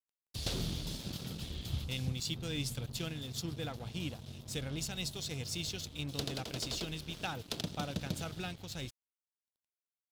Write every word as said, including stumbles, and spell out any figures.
En el municipio de Distracción, en el sur de La Guajira, se realizan estos ejercicios en donde la precisión es vital para alcanzar blancos a